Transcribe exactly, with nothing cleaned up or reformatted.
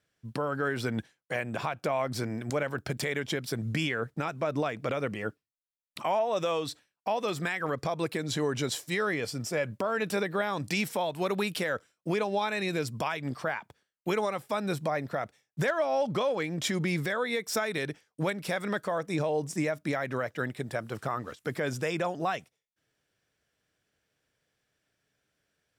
burgers and, and hot dogs and whatever, potato chips and beer, not Bud Light, but other beer. All of those, all those MAGA Republicans who are just furious and said, burn it to the ground, default, what do we care? We don't want any of this Biden crap. We don't want to fund this Biden crap. They're all going to be very excited when Kevin McCarthy holds the F B I director in contempt of Congress because they don't like